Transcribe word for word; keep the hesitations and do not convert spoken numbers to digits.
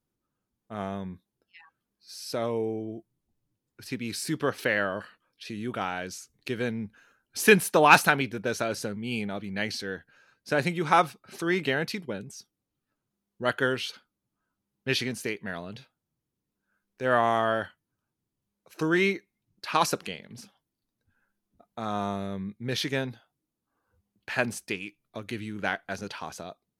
Um, yeah. So to be super fair to you guys, given since the last time we did this, I was so mean, I'll be nicer. So I think you have three guaranteed wins. Rutgers, Michigan State, Maryland. There are three toss-up games. Um, Michigan, Penn State. I'll give you that as a toss-up.